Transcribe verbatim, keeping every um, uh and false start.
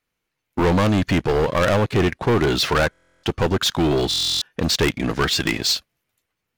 Romani people are allocated quotas for access to public schools and state universities.